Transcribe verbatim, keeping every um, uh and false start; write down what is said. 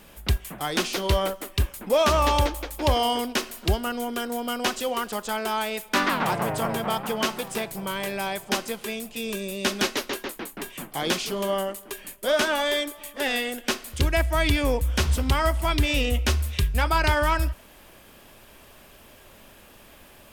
Are you sure? Whoa, whoa. Woman, woman, woman, what you want, touch a life? As me turn me back, you want to take my life. What you thinking? Are you sure? Ain't, ain't. Today for you, tomorrow for me. No matter run.